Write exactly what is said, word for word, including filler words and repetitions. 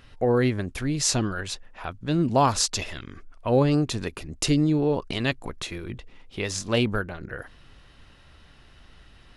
or even three summers have been lost to him, owing to the continual inquietude he has labored under.